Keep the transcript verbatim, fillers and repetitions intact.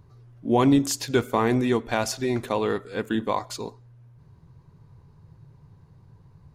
One needs to define the opacity and color of every voxel.